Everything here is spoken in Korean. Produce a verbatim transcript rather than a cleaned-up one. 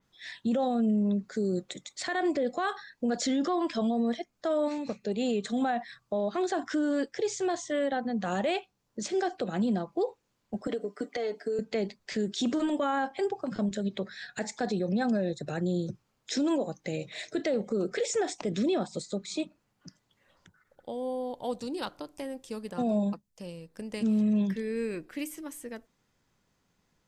이런 그 사람들과 뭔가 즐거운 경험을 했던 것들이 정말 어, 항상 그 크리스마스라는 날에 생각도 많이 나고 어, 그리고 그때 그때 그 기분과 행복한 감정이 또 아직까지 영향을 이제 많이 주는 것 같아. 그때 그 크리스마스 때 눈이 왔었어 혹시? 어, 어, 눈이 왔던 때는 기억이 나는 것 어, 같아. 근데 음, 그 크리스마스가